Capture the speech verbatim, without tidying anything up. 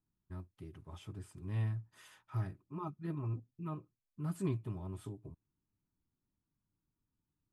なっている場所ですね。はい。まあ、でも、な、夏に行っても、あの、すごく